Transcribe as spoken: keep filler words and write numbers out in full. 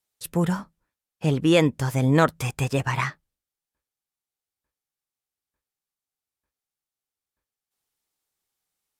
es puro, el viento del norte te llevará.